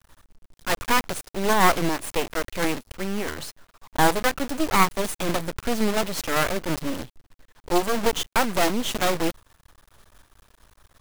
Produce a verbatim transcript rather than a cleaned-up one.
I practiced law in that state for a period of three years. All the records of the office and of the prison register are open to me. Over which of them should I wait?